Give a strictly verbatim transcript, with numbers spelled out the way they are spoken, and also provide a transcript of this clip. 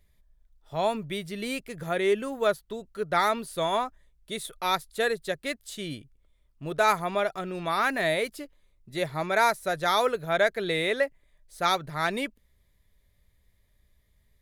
हम बिजलीक घरेलू वस्तुक दामसँ किछु आश्चर्यचकित छी, मुदा हमर अनुमान अछि जे हमरा सजाओल घरक लेल सावधानीपूर्वक खरीदारी करबाक चाही।